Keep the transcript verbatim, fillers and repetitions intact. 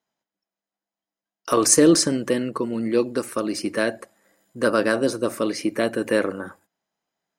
El cel s'entén com un lloc de felicitat, de vegades de felicitat eterna.